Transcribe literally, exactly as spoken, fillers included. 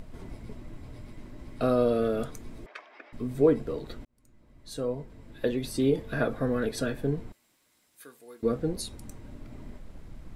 uh, void build. So, as you can see, I have Harmonic Siphon for void weapons.